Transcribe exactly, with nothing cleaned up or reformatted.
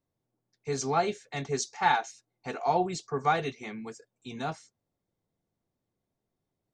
His life and his path had always provided him with enough